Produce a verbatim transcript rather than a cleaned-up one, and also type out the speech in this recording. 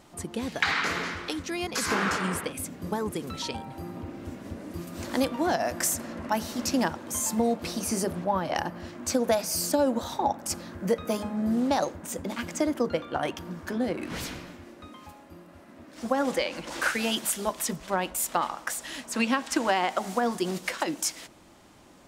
together, Adrian is going to use this welding machine. And it works by heating up small pieces of wire till they're so hot that they melt and act a little bit like glue. Welding creates lots of bright sparks, so we have to wear a welding coat.